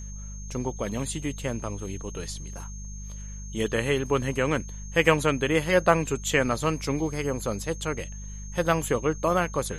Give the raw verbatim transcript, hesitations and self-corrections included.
중국 관영 씨지티엔 방송이 보도했습니다. 이에 대해 일본 해경은 해경선들이 해당 조치에 나선 중국 해경선 세 척에 해당 수역을 떠날 것을